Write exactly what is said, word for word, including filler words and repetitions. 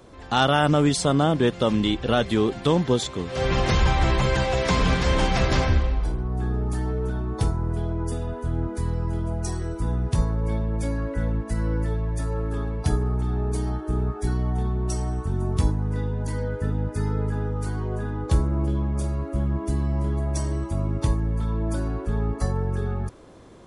Arahanao isan'andro eto amin'ny radio Don Bosco.